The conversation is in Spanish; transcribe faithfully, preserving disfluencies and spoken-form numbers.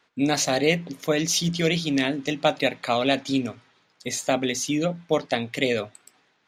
Nazaret fue el sitio original del Patriarcado latino, establecido por Tancredo.